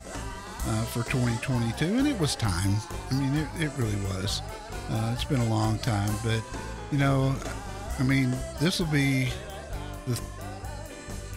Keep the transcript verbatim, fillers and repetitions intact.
uh, for twenty twenty-two, and it was time. I mean, it, it really was. Uh, it's been a long time, but, you know, I mean, this will be the